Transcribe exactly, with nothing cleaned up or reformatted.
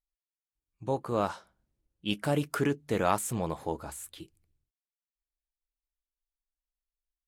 僕は怒り狂ってるアスモの方が好き。